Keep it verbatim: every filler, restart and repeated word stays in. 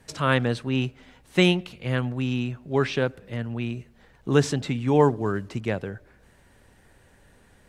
Time as we think and we worship and we listen to your word together.